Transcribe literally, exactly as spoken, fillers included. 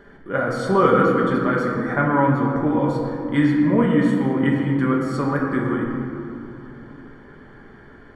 Uh, slurs, which is basically hammer-ons or pull-offs, is more useful if you do it selectively.